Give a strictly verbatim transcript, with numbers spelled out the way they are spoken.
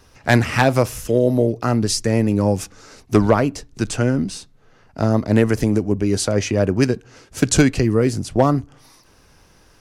and have a formal understanding of the rate, the terms, um, and everything that would be associated with it for two key reasons. One,